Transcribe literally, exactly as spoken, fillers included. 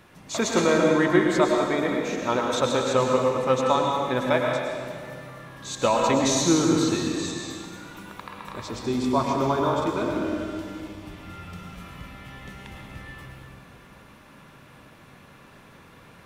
System then reboots after being imaged, and it will set itself up for the first time, in effect. Starting services. S S D's flashing away nicely there.